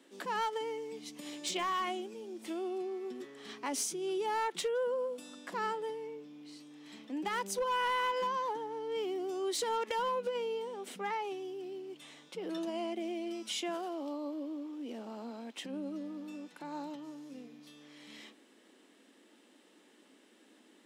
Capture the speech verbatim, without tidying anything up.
colors shining through. I see your true colors, and that's why I love you. So don't be afraid to let it show your true colors.